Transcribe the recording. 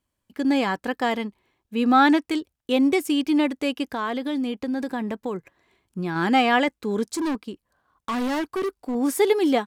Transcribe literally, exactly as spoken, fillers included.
ക്കുന്ന യാത്രക്കാരൻ വിമാനത്തിൽ എൻറെ സീറ്റിനടുത്തേക്ക് കാലുകൾ നീട്ടുന്നത് കണ്ടപ്പോൾ ഞാൻ അയാളെ തുറിച്ചുനോക്കി. അയാൾക്ക് ഒരു കൂസലുമില്ല.